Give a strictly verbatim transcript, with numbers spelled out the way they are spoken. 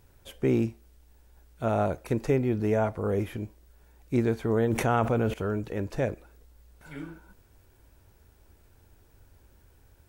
S B uh, continued the operation either through incompetence or in intent. You